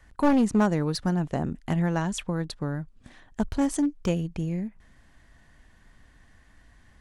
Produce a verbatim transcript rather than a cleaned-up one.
Corny's mother was one of them, and her last words were, "A pleasant day, dear."